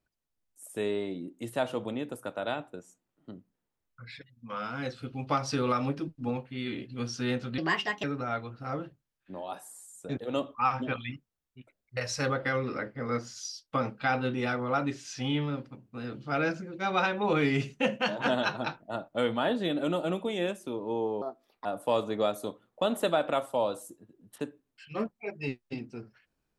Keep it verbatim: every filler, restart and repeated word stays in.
Sei. E você achou bonitas as cataratas? Hum. Achei demais. Fui para um passeio lá muito bom que você entra debaixo da queda d'água, sabe? Nossa, Entra eu no não, parque não. ali, recebe aquela- aquelas pancadas de água lá de cima. Parece que o cara vai morrer. Eu imagino. Eu não, eu não conheço o, a Foz do Iguaçu. Quando você vai para Foz, você, Não acredito.